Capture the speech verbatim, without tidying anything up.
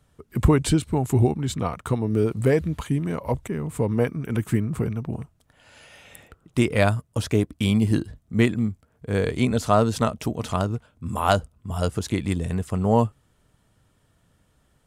på et tidspunkt forhåbentlig snart kommer med. Hvad er den primære opgave for manden eller kvinden for ændrebordet? Det er at skabe enighed mellem øh, enogtredive, snart toogtredive, meget, meget forskellige lande fra Nord